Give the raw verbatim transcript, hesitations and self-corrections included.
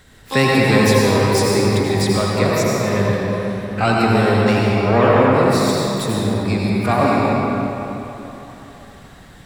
Thank you guys for listening to this podcast, and I'll gonna make more of this to give you value.